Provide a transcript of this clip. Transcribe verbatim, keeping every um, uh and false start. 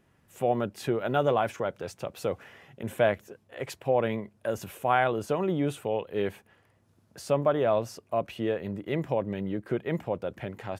format to another LiveScribe desktop. So in fact, exporting as a file is only useful if somebody else up here in the import menu could import that pencast